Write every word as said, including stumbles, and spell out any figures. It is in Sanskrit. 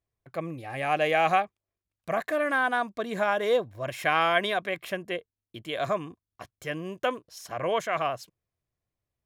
अस्माकं न्यायालयाः प्रकरणानां परिहारे वर्षाणि अपेक्षन्ते इति अहम् अत्यन्तं सरोषः अस्मि।